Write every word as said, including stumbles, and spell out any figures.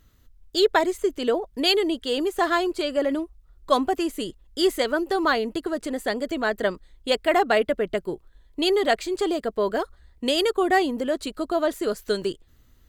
ఈ పరిస్థితిలో నేను నీకేమి సహాయం చేయగలను కొంపతీసి ఈ శవంతో మా ఇంటికి వచ్చిన సంగతి మాత్రం ఎక్కడా బయటపెట్టకు నిన్ను రక్షించలేకపోగా నేనుకూడా ఇందులో చిక్కుకోవలసి వస్తుంది.